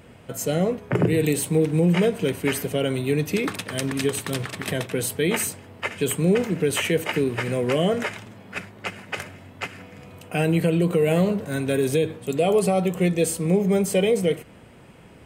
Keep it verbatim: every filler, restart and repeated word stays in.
That sound, really smooth movement like First of Adam in Unity, and you just don't, you can't press space. Just move, you press shift to, you know, run. And you can look around, and that is it. So that was how to create this movement settings. Like